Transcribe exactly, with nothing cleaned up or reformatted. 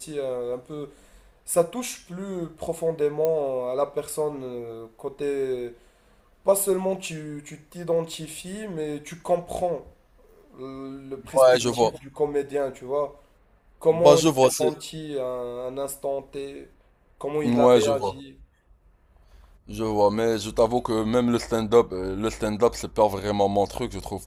Si, euh, un peu, ça touche plus profondément à la personne euh, côté, pas seulement tu tu t'identifies, mais tu comprends euh, le Ouais, je vois. perspective du comédien, tu vois. Comment Bah, je il s'est vois, c'est... senti à un instant T, comment il a Ouais, je vois. réagi. Je vois, mais je t'avoue que même le stand-up, euh, le stand-up, c'est pas vraiment mon truc, je trouve